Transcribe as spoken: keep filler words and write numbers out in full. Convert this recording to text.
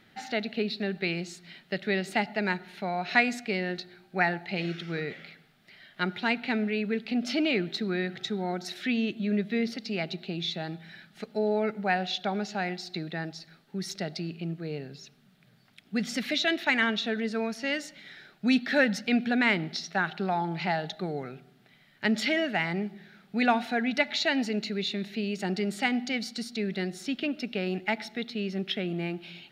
educational base that will set them up for high-skilled, well-paid work. And Plaid Cymru will continue to work towards free university education for all Welsh domiciled students who study in Wales. With sufficient financial resources, we could implement that long-held goal. Until then, we'll offer reductions in tuition fees and incentives to students seeking to gain expertise and training